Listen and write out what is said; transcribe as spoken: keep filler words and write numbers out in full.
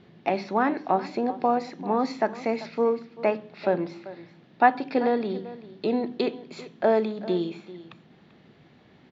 As one of Singapore's most successful tech firms, particularly in its early days.